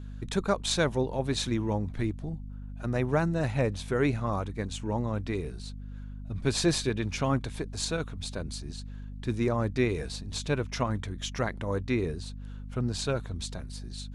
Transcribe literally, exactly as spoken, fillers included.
It took up several obviously wrong people, and they ran their heads very hard against wrong ideas, and persisted in trying to fit the circumstances to the ideas instead of trying to extract ideas from the circumstances.